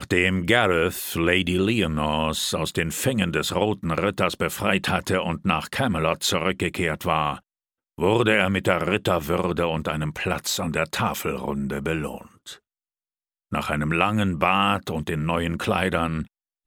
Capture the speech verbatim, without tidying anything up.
Nachdem Gareth Lady Lyonors aus den Fängen des Roten Ritters befreit hatte und nach Camelot zurückgekehrt war, wurde er mit der Ritterwürde und einem Platz an der Tafelrunde belohnt. Nach einem langen Bad und den neuen Kleidern